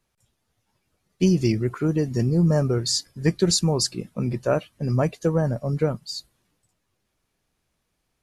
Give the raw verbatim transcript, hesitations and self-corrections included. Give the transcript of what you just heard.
Peavey recruited the new members Victor Smolsky on guitar and Mike Terrana on drums.